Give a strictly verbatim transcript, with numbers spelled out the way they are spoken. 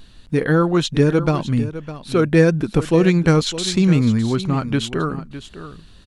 The air was dead about me, so dead that the floating dust seemingly was not disturbed.